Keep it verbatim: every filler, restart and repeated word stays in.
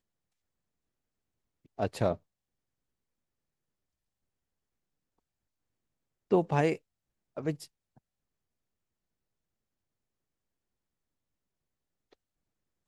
अच्छा। तो भाई अबे ज-